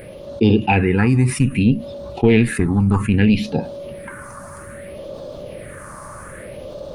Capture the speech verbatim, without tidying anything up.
El Adelaide City fue el segundo finalista.